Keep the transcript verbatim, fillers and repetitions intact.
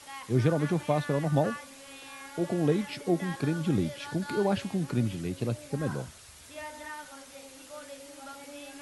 Eu geralmente eu faço ela normal, ou com leite, ou com creme de leite. Com, eu acho que com creme de leite ela fica melhor.